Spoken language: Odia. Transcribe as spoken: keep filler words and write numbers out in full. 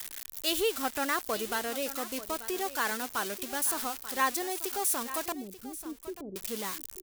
ଏହି ଘଟଣା ପରିବାରରେ ଏକ ବିପତ୍ତିର କାରଣ ପାଲଟିବା ସହ ରାଜନୈତିକ ସଙ୍କଟ ମଧ୍ୟ ସୃଷ୍ଟି କରିଥିଲା।